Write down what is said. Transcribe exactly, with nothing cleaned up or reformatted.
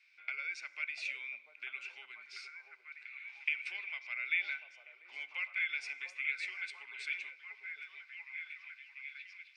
a la desaparición de los jóvenes. En forma paralela, como parte de las investigaciones por los hechos